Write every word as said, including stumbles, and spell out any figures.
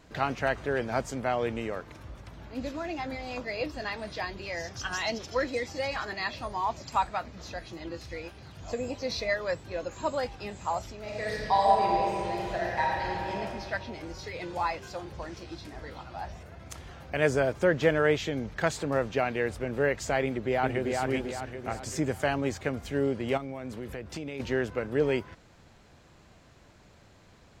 Contractor in the Hudson Valley, New York. And good morning, I'm Marianne Graves, and I'm with John Deere. Uh, and we're here today on the National Mall to talk about the construction industry. So we get to share with you know the public and policymakers all the amazing things that are happening in the construction industry and why it's so important to each and every one of us. And as a third-generation customer of John Deere, it's been very exciting to be out here this week, uh, to see the families come through, the young ones. We've had teenagers, but really